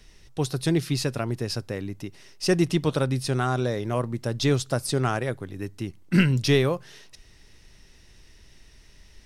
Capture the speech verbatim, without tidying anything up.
postazioni fisse tramite satelliti, sia di tipo tradizionale in orbita geostazionaria, quelli detti geo,